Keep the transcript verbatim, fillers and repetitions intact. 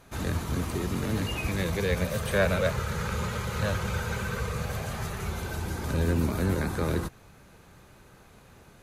này, cái này cái đèn này extra nè bạn. Đây, mở cho bạn coi.